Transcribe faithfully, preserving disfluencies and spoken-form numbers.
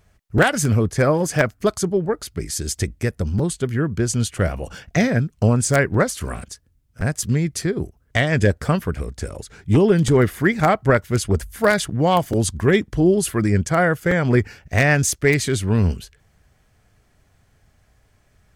Radisson Hotels have flexible workspaces to get the most of your business travel and on-site restaurants. That's me too. And at Comfort Hotels, you'll enjoy free hot breakfast with fresh waffles, great pools for the entire family, and spacious rooms.